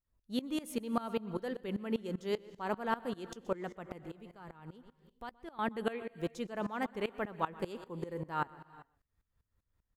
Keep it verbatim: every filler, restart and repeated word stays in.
இந்திய சினிமாவின் முதல் பெண்மணி என்று பரவலாக ஏற்றுக்கொள்ளப்பட்ட தேவிகா ராணி பத்து ஆண்டுகள் வெற்றிகரமான திரைப்பட வாழ்க்கையை கொண்டிருந்தார்.